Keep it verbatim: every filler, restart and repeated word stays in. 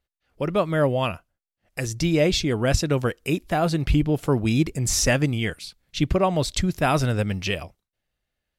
What about marijuana? As D A, she arrested over eight thousand people for weed in seven years. She put almost two thousand of them in jail.